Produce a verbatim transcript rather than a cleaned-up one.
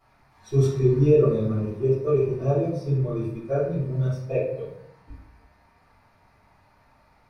Suscribieron el manifiesto originario sin modificar ningún aspecto.